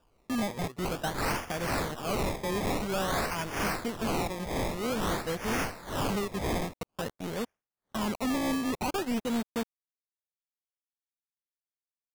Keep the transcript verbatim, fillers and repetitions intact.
and do the best to try to figure it out. Those who are um, completely able to do in your business, maybe this can support you. Um, and then the other reason is